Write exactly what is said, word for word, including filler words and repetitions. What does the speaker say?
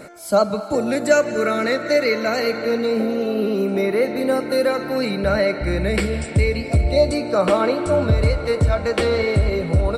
सब भुल जा पुराने तेरे लायक नहीं, मेरे बिना तेरा कोई नायक नहीं। तेरी अगे दी कहानी तू मेरे ते छड्ड दे, हुण